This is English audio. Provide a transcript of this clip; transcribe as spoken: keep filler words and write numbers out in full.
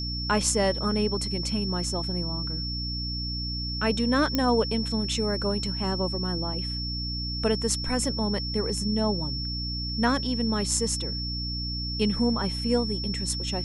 I said, unable to contain myself any longer. I do not know what influence you are going to have over my life, but at this present moment there is no one, not even my sister, in whom I feel the interest which I